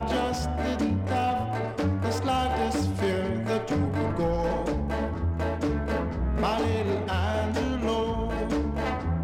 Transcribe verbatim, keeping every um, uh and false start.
Just didn't have the slightest fear that you would go, my little Angelo.